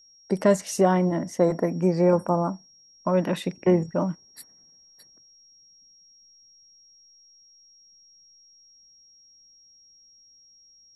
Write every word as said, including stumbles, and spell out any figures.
Birkaç kişi aynı şeyde giriyor falan. Öyle o şekilde izliyorlar.